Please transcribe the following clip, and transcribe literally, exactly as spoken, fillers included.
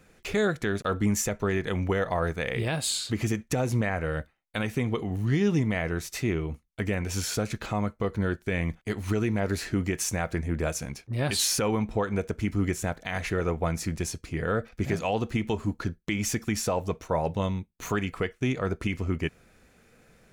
characters are being separated and where are they? Yes. Because it does matter. And I think what really matters too, again, this is such a comic book nerd thing, it really matters who gets snapped and who doesn't. Yes. It's so important that the people who get snapped actually are the ones who disappear, because yeah. all the people who could basically solve the problem pretty quickly are the people who get